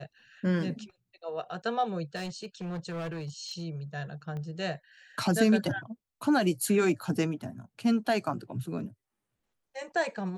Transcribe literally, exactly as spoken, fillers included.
で、気うん。持ちがわ頭も痛いし、気持ち悪いし、みたいな感じで、なんか風邪みたいな。かなり強い風邪みたいな。倦怠感とかもすごいの。倦怠感も